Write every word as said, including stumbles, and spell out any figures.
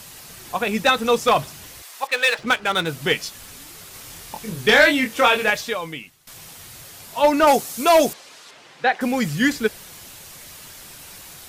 Okay, he's down to no subs. Fucking lay the smackdown on this bitch. Fucking dare you try to do that shit on me. Oh no, no! That Kamui's useless.